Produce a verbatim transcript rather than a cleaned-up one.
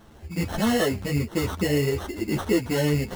The child in the first day is, is still growing.